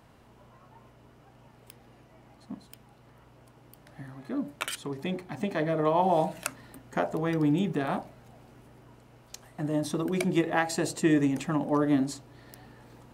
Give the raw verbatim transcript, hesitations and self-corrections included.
So, there we go. So we think I think I got it all cut the way we need that. And then so that we can get access to the internal organs,